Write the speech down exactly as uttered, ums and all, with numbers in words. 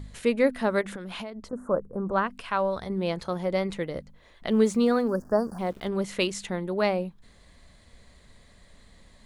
figure covered from head to foot in black cowl and mantle had entered it, and was kneeling with bent head and with face turned away.